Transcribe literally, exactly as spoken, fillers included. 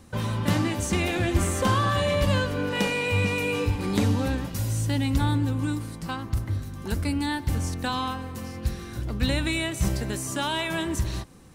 And it's here inside of me. When you were sitting on the rooftop, looking at the stars, oblivious to the sirens.